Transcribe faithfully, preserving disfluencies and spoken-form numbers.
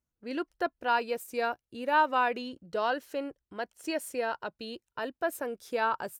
विलुप्तप्रायस्य Irrawaddy dolphin मत्स्यस्य अपि अल्पसङ्ख्या अस्ति।